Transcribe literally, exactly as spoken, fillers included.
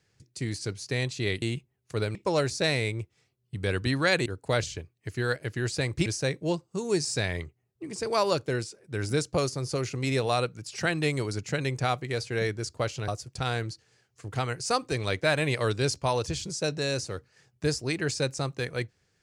to substantiate for them. People are saying, you better be ready. Your question. If you're if you're saying people say, well, who is saying? You can say, well, look, there's there's this post on social media. A lot of it's trending. It was a trending topic yesterday. This question lots of times from comment, something like that. Any or this politician said this, or this leader said something. Like